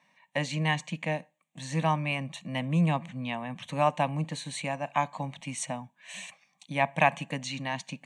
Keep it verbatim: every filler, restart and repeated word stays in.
A ginástica, geralmente, na minha opinião, em Portugal está muito associada à competição e à prática de ginástica